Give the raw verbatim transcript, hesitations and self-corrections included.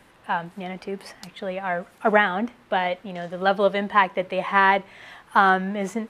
um, nanotubes actually are around, but you know the level of impact that they had um, isn't